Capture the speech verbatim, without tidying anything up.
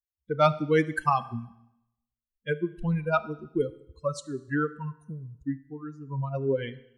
about the way the cob went. Edward pointed out with a whip a cluster of deer upon a coombe three quarters of a mile away.